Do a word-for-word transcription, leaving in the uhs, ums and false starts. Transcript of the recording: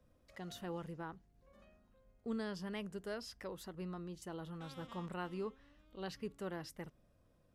que ens feu arribar. Unes anècdotes que us servim enmig de les ones de Com Ràdio, l'escriptora Esther